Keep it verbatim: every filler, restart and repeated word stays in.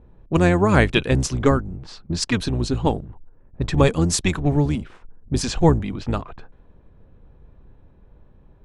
When I arrived at Ensley Gardens, Miss Gibson was at home, and to my unspeakable relief, Missus Hornby was not.